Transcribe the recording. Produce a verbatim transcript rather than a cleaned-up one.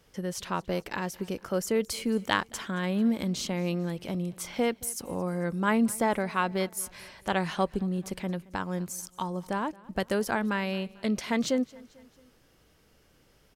to this topic as we get closer to that time and sharing like any tips or mindset or habits that are helping me to kind of balance all of that. But those are my intentions.